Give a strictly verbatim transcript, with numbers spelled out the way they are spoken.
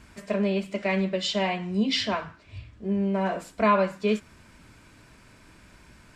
С стороны есть такая небольшая ниша, справа здесь